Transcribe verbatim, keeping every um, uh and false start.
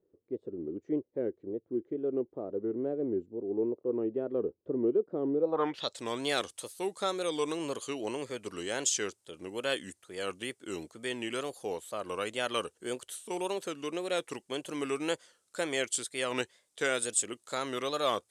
geçirilmek üçün häkimet wekilleriniň para bermäge mezbur bolanlyklaryny aýdýarlar. Türmede kameralarym satyn alýar. Tutsaw kameralarynyň nyrky onuň hödürleýän şertlerine görä üýtýär diýip öňkü bennilerin howsarlary aýdýarlar. Öňkü tutsawlaryň sözlerine görä türkmen türmelerine kommersiýa ýagny täzirçilik kameralary